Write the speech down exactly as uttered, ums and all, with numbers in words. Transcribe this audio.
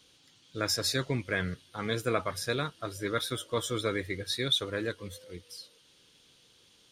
La cessió comprèn, a més de la parcel·la, els diversos cossos d'edificació sobre ella construïts.